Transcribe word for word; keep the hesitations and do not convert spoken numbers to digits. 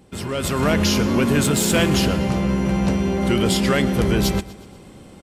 His resurrection with his ascension through the strength of his